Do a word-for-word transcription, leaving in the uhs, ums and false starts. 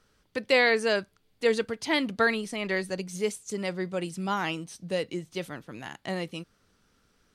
But there's a there's a pretend Bernie Sanders that exists in everybody's minds that is different from that. And I think